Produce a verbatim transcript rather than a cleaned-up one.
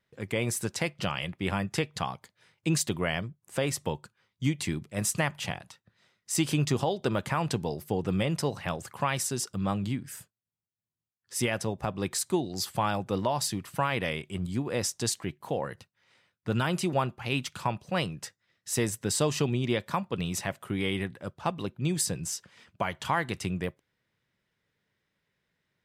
against the tech giant behind TikTok, Instagram, Facebook, YouTube, and Snapchat, seeking to hold them accountable for the mental health crisis among youth. Seattle Public Schools filed the lawsuit Friday in U S District Court. The ninety-one page complaint says the social media companies have created a public nuisance by targeting their